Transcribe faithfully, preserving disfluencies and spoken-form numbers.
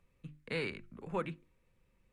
øh, hurtigt.